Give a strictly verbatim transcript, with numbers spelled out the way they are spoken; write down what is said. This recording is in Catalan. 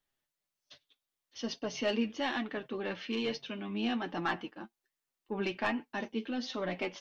S'especialitza en cartografia i astronomia matemàtica, publicant articles sobre aquests